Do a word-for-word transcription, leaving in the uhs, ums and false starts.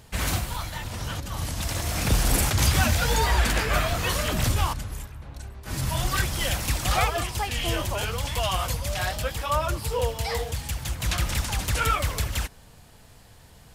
That is quite painful. Little boss at the console.